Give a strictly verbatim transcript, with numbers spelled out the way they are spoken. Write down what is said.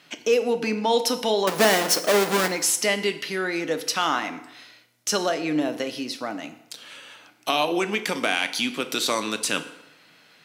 It will be multiple events over an extended period of time to let you know that he's running. Uh, when we come back, you put this on the temp